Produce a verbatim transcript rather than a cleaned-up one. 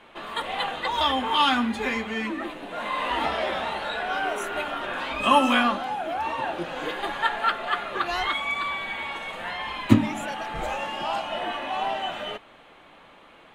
Oh, hi, I'm J B. Oh, well.